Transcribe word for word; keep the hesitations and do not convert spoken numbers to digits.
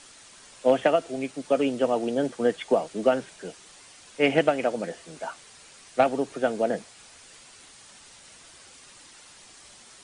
러시아가 독립국가로 인정하고 있는 도네츠크와 루간스크에 해당이라고 말했습니다. 라브로프 장관은